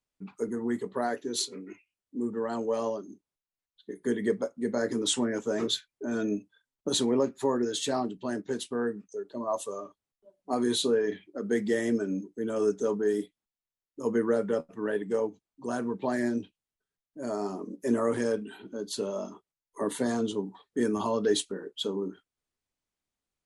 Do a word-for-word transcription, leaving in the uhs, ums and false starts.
a good week of practice and moved around well, and it's good to get back, get back in the swing of things. And listen, we look forward to this challenge of playing Pittsburgh. They're coming off a obviously a big game, and we know that they'll be they'll be revved up and ready to go. Glad we're playing um, in Arrowhead. It's uh, our fans will be in the holiday spirit. So we